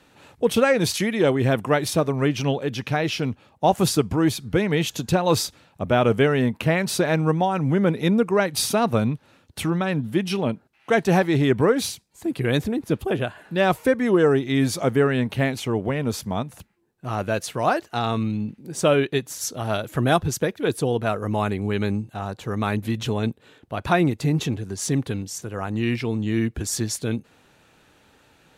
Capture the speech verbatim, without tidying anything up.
Well, today in the studio we have Great Southern Regional Education Officer Bruce Beamish to tell us about ovarian cancer and remind women in the Great Southern to remain vigilant. Great to have you here, Bruce. Thank you, Anthony. It's a pleasure. Now, February is Ovarian Cancer Awareness Month. Uh, that's right. Um, so it's uh, from our perspective, it's all about reminding women uh, to remain vigilant by paying attention to the symptoms that are unusual, new, persistent.